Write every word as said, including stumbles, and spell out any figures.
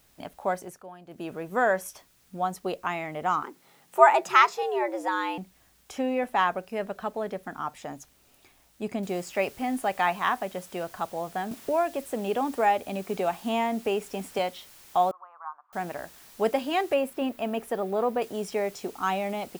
Of course, it's going to be reversed once we iron it on. For attaching your design to your fabric, you have a couple of different options. You can do straight pins like I have, I just do a couple of them, or get some needle and thread and you could do a hand basting stitch all the way around the perimeter. With the hand basting, it makes it a little bit easier to iron it